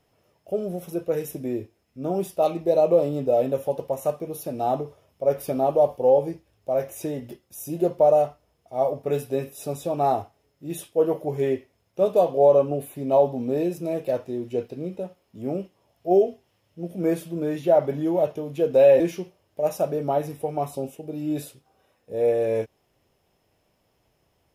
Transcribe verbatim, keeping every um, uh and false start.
Como vou fazer para receber? Não está liberado ainda, ainda falta passar pelo Senado, para que o Senado aprove, para que siga para a, o presidente sancionar. Isso pode ocorrer tanto agora no final do mês, né, que é até o dia trinta e um, ou no começo do mês de abril até o dia dez. Deixo para saber mais informação sobre isso. É...